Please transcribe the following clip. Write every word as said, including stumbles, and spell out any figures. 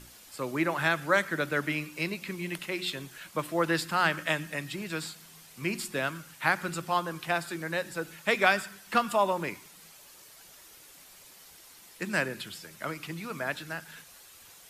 So we don't have record of there being any communication before this time. And, and Jesus meets them, happens upon them casting their net and says, hey guys, come follow me. Isn't that interesting? I mean, can you imagine that?